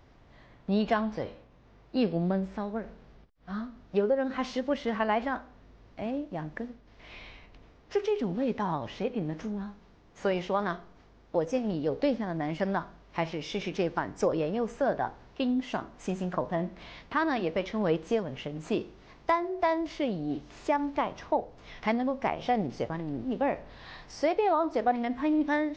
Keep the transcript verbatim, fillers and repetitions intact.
你一张嘴，一股闷骚味儿啊！有的人还时不时还来上，哎，两根，这这种味道谁顶得住啊？所以说呢，我建议有对象的男生呢，还是试试这款左颜右色的冰爽清新口喷。它呢也被称为接吻神器，单单是以香盖臭，还能够改善你嘴巴里面的异味，随便往嘴巴里面喷一喷，